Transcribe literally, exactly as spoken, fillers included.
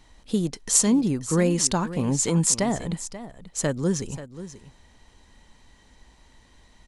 He'd send you gray stockings instead, said Lizzie.